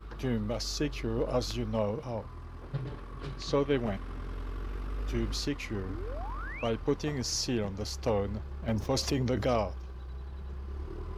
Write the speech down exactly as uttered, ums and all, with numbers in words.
You must secure as you know how. So they went to secure by putting a seal on the stone and posting the guard.